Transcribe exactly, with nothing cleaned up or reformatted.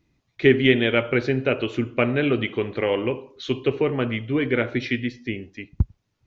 che viene rappresentato sul pannello di controllo sotto forma di due grafici distinti.